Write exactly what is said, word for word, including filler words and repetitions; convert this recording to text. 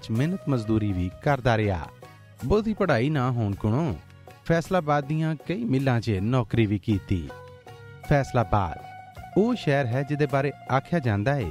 ਮਿਹਨਤ ਮਜ਼ਦੂਰੀ ਵੀ ਕਰਦਾ ਰਿਹਾ। ਬਹੁਤੀ ਪੜ੍ਹਾਈ ਨਾ ਹੋਣ ਕੋਲੋਂ ਫੈਸਲਾਬਾਦ ਦੀਆਂ ਕਈ ਮਿੱਲਾਂ 'ਚ ਨੌਕਰੀ ਵੀ ਕੀਤੀ। ਫੈਸਲਾਬਾਦ ਉਹ ਸ਼ਹਿਰ ਹੈ ਜਿਹਦੇ ਬਾਰੇ ਆਖਿਆ ਜਾਂਦਾ ਹੈ